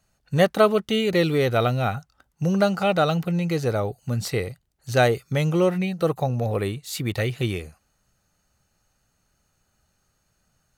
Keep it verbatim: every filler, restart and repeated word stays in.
Netravati railway दालांआ मुंदांखा दालांफोरनि गेजेराव मोनसे जाय मैंगल'रनि दरखं महरै सिबिथाय होयो।